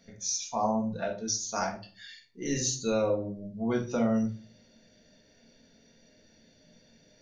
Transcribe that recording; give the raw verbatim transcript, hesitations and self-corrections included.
Found at this site is the Wythern